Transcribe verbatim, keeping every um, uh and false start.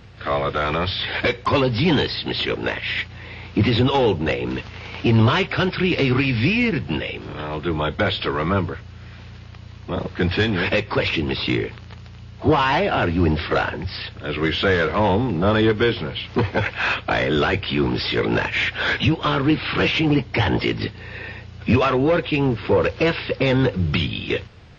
Colladanus? Uh, Colladinus, Monsieur Nash. It is an old name. In my country, a revered name. I'll do my best to remember. Well, continue. A question, monsieur. Why are you in France? As we say at home, none of your business. I like you, Monsieur Nash. You are refreshingly candid. You are working for F N B.